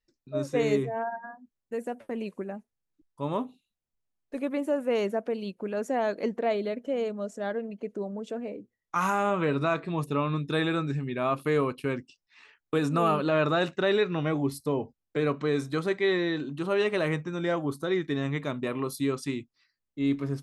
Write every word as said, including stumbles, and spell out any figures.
No de sé, esa, de esa película? ¿cómo? ¿Tú qué piensas de esa película? O sea, el tráiler que mostraron y que tuvo mucho hate. Ah, verdad que mostraron un tráiler donde se miraba feo, Chuerk. Pues no, Sí. la verdad el tráiler no me gustó, pero pues yo sé que, yo sabía que a la gente no le iba a gustar y tenían que cambiarlo sí o sí. Y pues